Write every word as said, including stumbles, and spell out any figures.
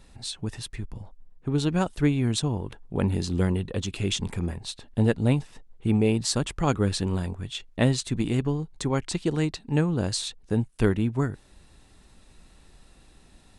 with his pupil. He was about three years old when his learned education commenced, and at length he made such progress in language as to be able to articulate no less than thirty words.